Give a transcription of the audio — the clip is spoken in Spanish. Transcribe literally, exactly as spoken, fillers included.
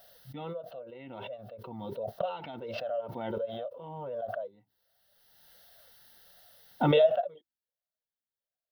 Yo lo tolero a gente como tú, págate y cierra la puerta y yo, oh, en la calle. Ah, mira esta,